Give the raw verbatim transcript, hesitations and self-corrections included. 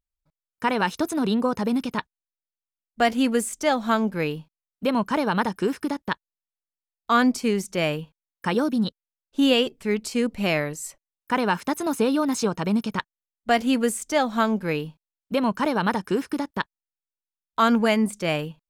彼は一つのリンゴを食べ抜けた。But he was still hungry. でも彼はまだ空腹だった。On Tuesday, 火曜日に he ate through two pears. 彼は二つの西洋梨を食べ抜けた。But he was still hungry. でも彼はまだ空腹だった。On Wednesday,